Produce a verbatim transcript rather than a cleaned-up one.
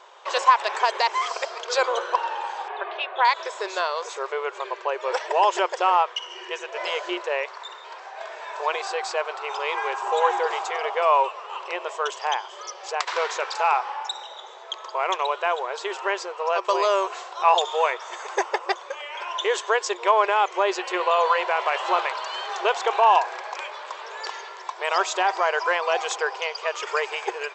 Just have to cut that out in general. Or keep practicing those. Just remove it from the playbook. Walsh up top. Gives it to Diakite. twenty-six seventeen lead with four thirty-two to go in the first half. Zach Cooks up top. Well, I don't know what that was. Here's Brinson at the left wing. Oh, boy. Here's Brinson going up. Plays it too low. Rebound by Fleming. Lipscomb ball. Man, our staff writer, Grant Legister, can't catch a break. He